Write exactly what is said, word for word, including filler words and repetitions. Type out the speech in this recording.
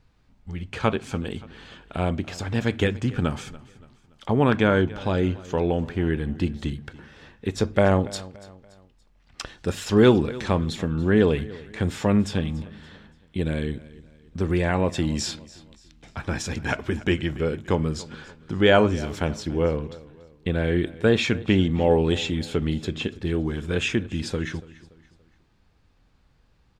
really cut it for me um, because I never get deep enough. I want to go play for a long period and dig deep. It's about the thrill that comes from really confronting, you know, the realities, and I say that with big inverted commas, the realities of a fantasy world. You know, there should be moral issues for me to ch- deal with. There should be social